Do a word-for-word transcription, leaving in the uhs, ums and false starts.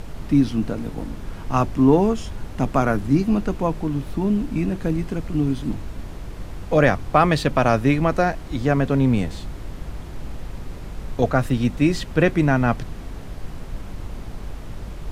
χτίζουν τα λεγόμενα. Απλώς τα παραδείγματα που ακολουθούν είναι καλύτερα από τον ορισμό. Ωραία, πάμε σε παραδείγματα για μετωνυμίες. Ο καθηγητής πρέπει να αναπτύξει